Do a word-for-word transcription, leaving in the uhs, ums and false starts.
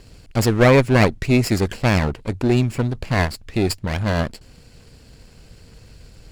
As a ray of light pierces a cloud, a gleam from the past pierced my heart.